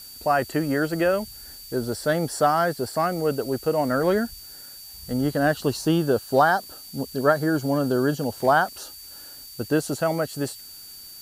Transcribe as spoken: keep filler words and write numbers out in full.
applied two years ago. It was the same size, the sign wood that we put on earlier. And you can actually see the flap. Right here is one of the original flaps. But this is how much this